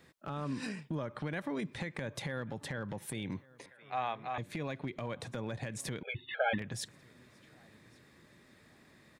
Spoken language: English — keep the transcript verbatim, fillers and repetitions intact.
Um, look, whenever we pick a terrible, terrible theme, um, I feel like we owe it to the Litheads to at least try to describe.